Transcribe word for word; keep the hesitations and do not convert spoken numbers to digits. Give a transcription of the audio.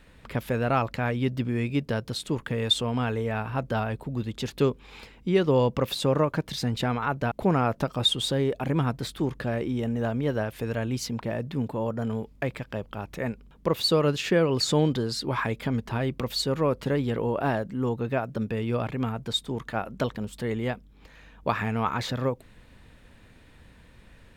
ka federaalka iyo dib u eegidda dastuurka ee Soomaaliya hadda ay ku guda jirto iyadoo professor ka tirsan jaamacadda kuna takhasusay arrimaha dastuurka iyo nidaamyada federalismka adduunka oo dhan ay ka qayb qaateen. Professor Cheryl Saunders waxay ka mid tahay professor tiro yar oo aad loogaga dambeeyo arrimaha dastuurka dalkan Australia waxaana casharo